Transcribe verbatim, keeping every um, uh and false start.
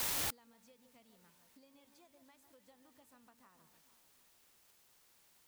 La magia di Karima, l'energia del maestro Gianluca Sambataro.